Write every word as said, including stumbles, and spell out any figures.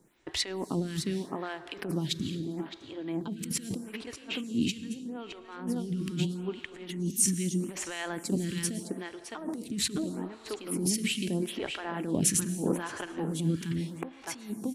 Přeju, ale, přeju, ale je to zvláštní ironie. A víte, co na tom nejvítěznější, že nezemřel doma s vůlí důvěřujíc ve své léčebné ruce, ale pěkně v soukromí se vší péčí a parádou a se snahou o záchranu života.